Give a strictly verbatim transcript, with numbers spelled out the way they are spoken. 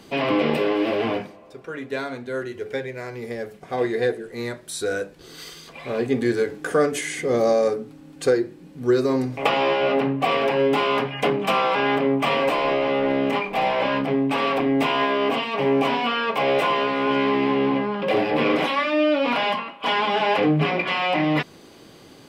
to pretty down and dirty, depending on you have how you have your amp set. Uh, you can do the crunch uh, type rhythm.